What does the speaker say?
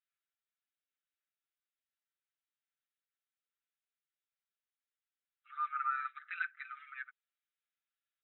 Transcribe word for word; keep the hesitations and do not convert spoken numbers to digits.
قلت لك كلهم